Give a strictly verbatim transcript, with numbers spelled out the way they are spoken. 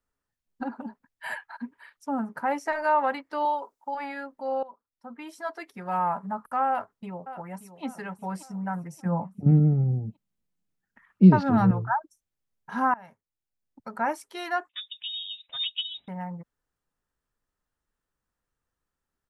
そうなんです。会社が割と、こういう、こう、飛び石の時は、中日をこう休みにする方針なんですよ。うん。いいですよ多分、あの、ね。外資、はい。なんか外資系だってないんです。